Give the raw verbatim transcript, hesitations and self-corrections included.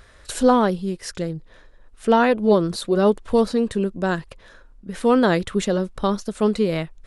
"Fly," he exclaimed. "Fly at once, without pausing to look back. Before night we shall have passed the frontier.